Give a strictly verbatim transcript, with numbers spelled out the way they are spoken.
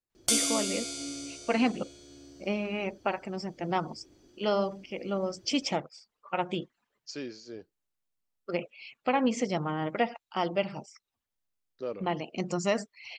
Frijoles, por ejemplo, eh, para que nos entendamos, lo que, los chícharos, para ti, Sí, sí, sí, ok, para mí se llaman alberja- alberjas, claro. ¿vale? Entonces,